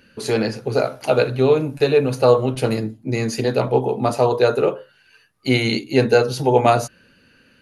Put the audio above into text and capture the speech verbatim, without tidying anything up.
opciones. O sea, a ver, yo en tele no he estado mucho, ni en, ni en cine tampoco, más hago teatro, y, y en teatro es un poco más